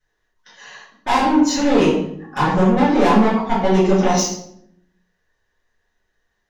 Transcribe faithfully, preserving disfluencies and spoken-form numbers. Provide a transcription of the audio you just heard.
Barn tri ar ddwrnod i annog pobl i gyfres